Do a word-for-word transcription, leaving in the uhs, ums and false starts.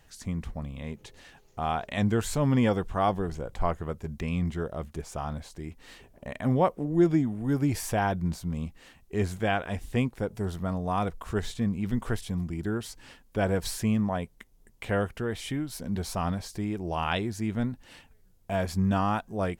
sixteen twenty-eight. Uh, and there's so many other proverbs that talk about the danger of dishonesty. And what really, really saddens me is that I think that there's been a lot of Christian, even Christian leaders that have seen like character issues and dishonesty, lies even, as not like